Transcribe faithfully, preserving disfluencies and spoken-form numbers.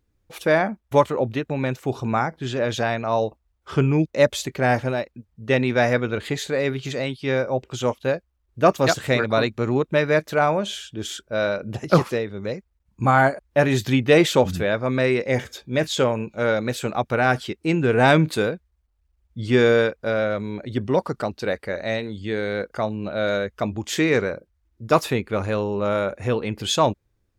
software wordt er op dit moment voor gemaakt. Dus er zijn al genoeg apps te krijgen. Danny, wij hebben er gisteren eventjes eentje opgezocht. Hè? Dat was ja, degene waar ik beroerd mee werd trouwens. Dus uh, dat je oh. het even weet. Maar er is drie D software waarmee je echt met zo'n, uh, met zo'n apparaatje in de ruimte je, um, je blokken kan trekken en je kan, uh, kan boetseren. Dat vind ik wel heel, uh, heel interessant.